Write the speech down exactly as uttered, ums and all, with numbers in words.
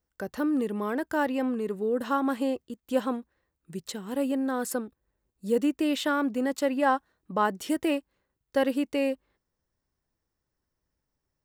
कथं निर्माणकार्यं निर्वोढामहे इत्यहं विचारयन् आसम्। यदि तेषां दिनचर्या बाध्यते तर्हि ते